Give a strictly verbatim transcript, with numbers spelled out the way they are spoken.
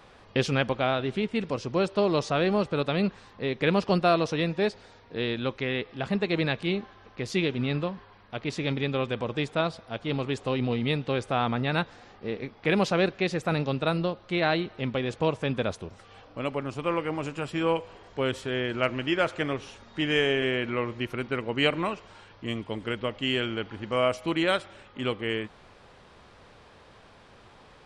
Es una época difícil, por supuesto, lo sabemos, pero también eh, queremos contar a los oyentes eh, lo que la gente que viene aquí, que sigue viniendo, aquí siguen viniendo los deportistas, aquí hemos visto hoy movimiento esta mañana. Eh, queremos saber qué se están encontrando, qué hay en PaideSport Center Astur. Bueno, pues nosotros lo que hemos hecho ha sido pues eh, las medidas que nos piden los diferentes gobiernos, y en concreto aquí el del Principado de Asturias, y lo que